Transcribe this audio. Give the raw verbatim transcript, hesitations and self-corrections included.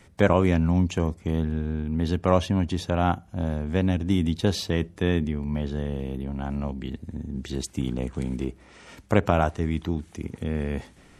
però vi annuncio che il mese prossimo ci sarà eh, venerdì diciassette di un mese, di un anno bisestile, quindi preparatevi tutti. Eh,